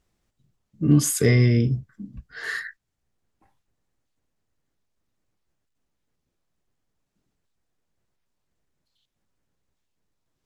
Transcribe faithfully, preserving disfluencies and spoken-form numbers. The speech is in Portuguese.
Não sei.